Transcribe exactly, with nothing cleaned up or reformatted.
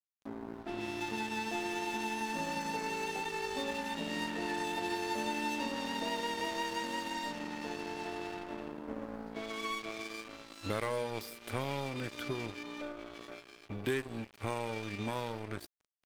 بر آستان تو دل پایمال